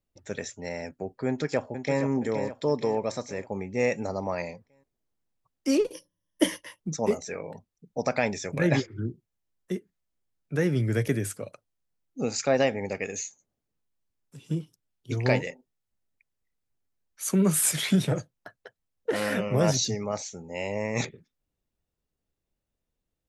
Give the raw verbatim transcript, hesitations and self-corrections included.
えっとですね、僕の時は保険料と動画撮影込みでななまん円。えそうなんでえ、すよ。お高いんですよ、こダれ。イビングえ、ダイビングだけですか？うん、スカイダイビングだけです。え、や1回ば。で。そんなするんや。うーん、マジか。はしますね。